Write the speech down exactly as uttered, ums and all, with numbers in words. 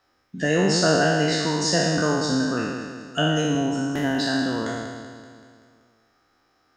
They also only scored seven goals in the group, only more than Minos Andorra.